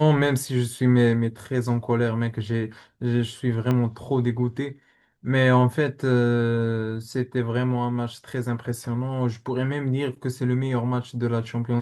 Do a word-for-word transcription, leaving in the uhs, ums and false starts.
même si je suis mais, mais très en colère, mec, j'ai, je suis vraiment trop dégoûté. Mais en fait, euh, c'était vraiment un match très impressionnant. Je pourrais même dire que c'est le meilleur match de la Champions